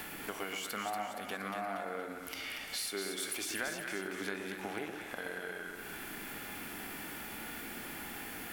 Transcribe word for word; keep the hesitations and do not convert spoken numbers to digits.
Sur justement également euh, ce, ce festival que vous allez découvrir. Euh,